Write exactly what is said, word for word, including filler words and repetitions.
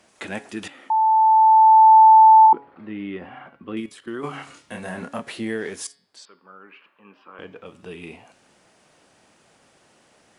connected the bleed screw, and then up here it's submerged inside of the